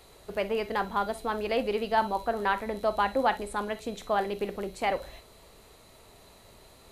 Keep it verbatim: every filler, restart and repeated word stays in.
పెద్ద ఎత్తున భాగస్వామ్యులై విరివిగా మొక్కలు నాటడంతో పాటు వాటిని సంరక్షించుకోవాలని పిలుపునిచ్చారు.